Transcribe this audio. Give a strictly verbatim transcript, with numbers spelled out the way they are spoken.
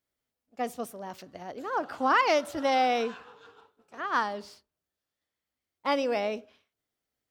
You guys are supposed to laugh at that. You're all quiet today. Gosh. Anyway,